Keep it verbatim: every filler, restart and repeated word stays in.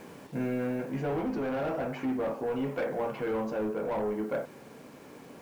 Mm, if you're going to another country but only pack one carry-on size bag, what will you pack?